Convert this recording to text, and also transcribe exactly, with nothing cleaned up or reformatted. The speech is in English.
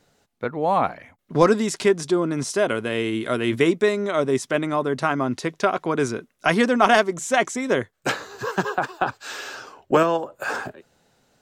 But why? What are these kids doing instead? Are they are they vaping? Are they spending all their time on TikTok? What is it? I hear they're not having sex either. Well,